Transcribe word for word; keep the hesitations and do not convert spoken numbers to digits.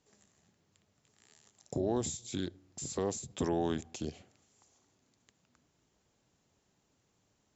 кости со стройки